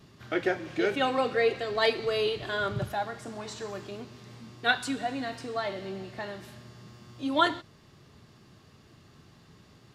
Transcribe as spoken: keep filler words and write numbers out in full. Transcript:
Okay, good. They feel real great. They're lightweight. Um, the fabric's a moisture wicking. Not too heavy, not too light. I mean, you kind of, you want